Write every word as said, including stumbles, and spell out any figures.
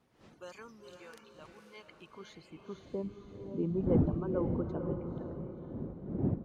Berrehun milioi lagunek ikusi zituzten bi mila hamalauko txapelketak.